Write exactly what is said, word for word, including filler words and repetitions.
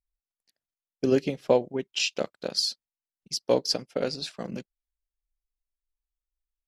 We're looking for witch-doctors. He spoke some verses from the